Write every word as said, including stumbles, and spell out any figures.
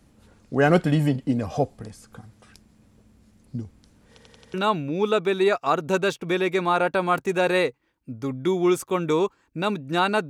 We are not living in a hopeless country. No. ಮೂಲ ಬೆಲೆಯ ಅರ್ಧದಷ್ಟ್ ಬೆಲೆಗೆ ಮಾರಾಟ ಮಾಡ್ತಿದ್ದಾರೆ. ದುಡ್ಡು ಉಳ್ಸ್ಕೊಂಡು ನಮ್ ಜ್ಞಾನ